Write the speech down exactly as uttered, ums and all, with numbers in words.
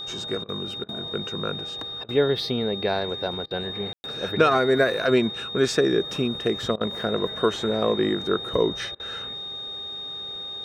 she's given him has been, has been tremendous. Have you ever seen a guy with that much energy? Every no, day? I mean, I, I mean, when they say the team takes on kind of a personality of their coach,